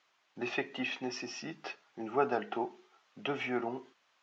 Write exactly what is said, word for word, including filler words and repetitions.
L'effectif nécessite une voix d'alto, deux violons